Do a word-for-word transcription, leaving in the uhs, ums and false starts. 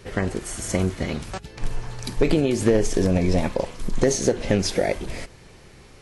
Friends, it's the same thing. We can use this as an example. This is a pinstripe.